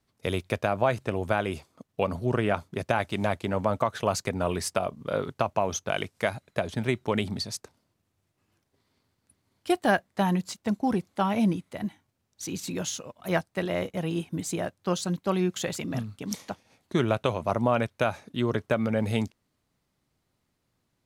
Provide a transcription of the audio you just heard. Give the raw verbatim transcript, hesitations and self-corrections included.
Eli tämä vaihteluväli on hurja ja tämäkin, nämäkin on vain kaksi laskennallista tapausta, eli täysin riippuen ihmisestä. Ketä tämä nyt sitten kurittaa eniten? Siis jos ajattelee eri ihmisiä, tuossa nyt oli yksi esimerkki, mm. mutta... Kyllä, tuohon varmaan, että juuri tämmöinen henki